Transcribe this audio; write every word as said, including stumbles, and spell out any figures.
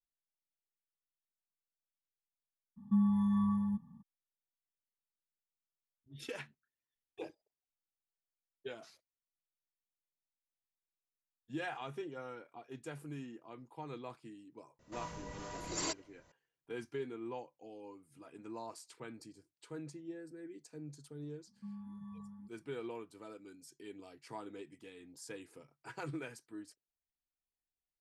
Yeah. Yeah. Yeah. Yeah, I think, uh, uh, it definitely I'm kinda lucky well, lucky there's been a lot of like, in the last twenty to twenty years, maybe ten to twenty years, there's there's been a lot of developments in, like, trying to make the game safer and less brutal.